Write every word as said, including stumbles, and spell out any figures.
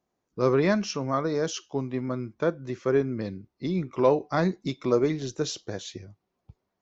La variant somali és condimentat diferentment i inclou all i clavells d'espècia.